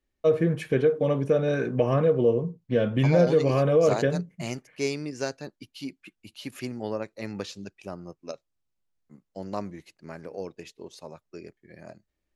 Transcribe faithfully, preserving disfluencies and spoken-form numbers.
daha film çıkacak. Ona bir tane bahane bulalım. Yani Ama onu binlerce i- bahane zaten varken Endgame'i zaten iki iki film olarak en başında planladılar. Ondan büyük ihtimalle orada işte o salaklığı yapıyor yani.